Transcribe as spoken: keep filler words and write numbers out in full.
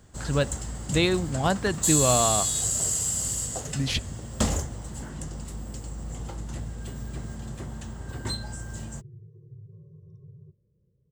but they wanted to uh